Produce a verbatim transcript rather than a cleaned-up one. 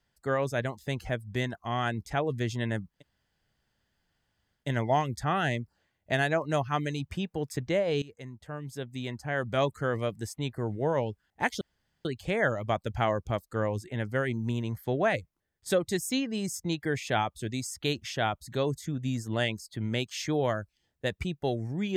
girls I don't think have been on television in a in a long time. And I don't know how many people today, in terms of the entire bell curve of the sneaker world, actually care about the Powerpuff Girls in a very meaningful way. So to see these sneaker shops or these skate shops go to these lengths to make sure that people really